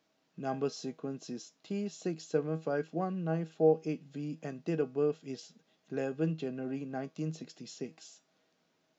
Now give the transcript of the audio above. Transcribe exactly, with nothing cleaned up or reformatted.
Number Sequence is T six seven five one nine four eight V and date of birth is eleven January nineteen sixty six.